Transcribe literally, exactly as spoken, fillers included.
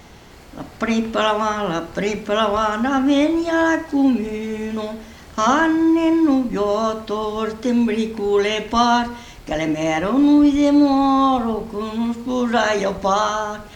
La pripalava, la pripalava, na venia cumino, anne nu viotor, tembricule par, che le mero nu de moro, cu nu spusa io par.